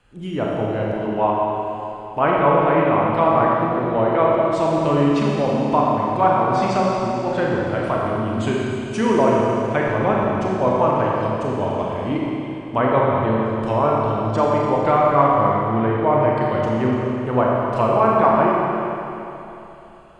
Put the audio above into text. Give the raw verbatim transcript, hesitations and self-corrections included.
依日報嘅報道話，擺九喺南加大公共外交中心對超過五百名該校師生赴國際媒體發表演說，主要內容係台灣同中國關係及中國崛起。擺九強調，台灣同周邊國家加強互利關係極為重要，因為台灣夾喺